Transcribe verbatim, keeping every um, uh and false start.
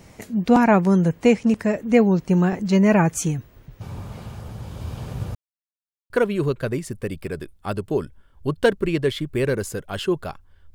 doar având tehnică de ultimă generație. சக்கரவியூக கதை சித்தரிக்கிறது. அதுபோல் உத்தர் பிரியதர்ஷி பேரரசர் அசோகா